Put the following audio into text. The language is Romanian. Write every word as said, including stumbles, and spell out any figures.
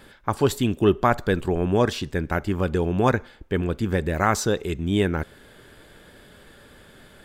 A fost inculpat pentru omor și tentativă de omor pe motive de rasă, etnie, naționalitate.